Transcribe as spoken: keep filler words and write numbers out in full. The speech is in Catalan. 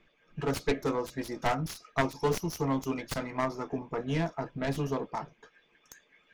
Respecte dels visitants, els gossos són els únics animals de companyia admesos al parc.